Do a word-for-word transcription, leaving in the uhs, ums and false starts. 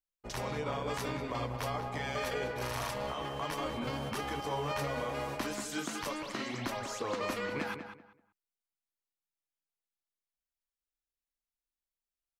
Twenty dollars in my pocket. I'm, I'm hunting, looking for a come up. This is fucking awesome.